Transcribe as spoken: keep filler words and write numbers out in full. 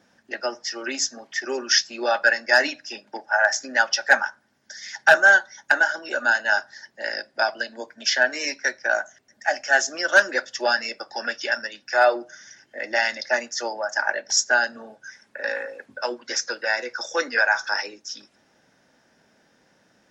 لەگەڵ ترۆریسم و ترۆر و شتیوا بەرەنگاری بکەین بۆ پاراستنی ناوچەکەمان. ئەمە ئەمە هەمووی ئەمانە با بڵێن وەک نیشانەیەکە کە ئەلکازمی ڕەنگە بتوانێت بە کۆمەکی ئەمریکا و لایەنەکانی ترۆ واتە عەرەبستان و ئەو دەستەودارێک کە خۆی لە عێراق هەیەتی